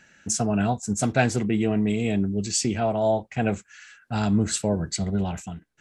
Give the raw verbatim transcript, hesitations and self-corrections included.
someone else. And sometimes it'll be you and me, and we'll just see how it all kind of uh, moves forward. So it'll be a lot of fun.